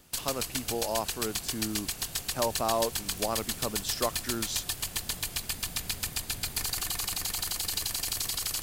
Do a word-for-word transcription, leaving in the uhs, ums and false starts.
A ton of people offering to help out and want to become instructors.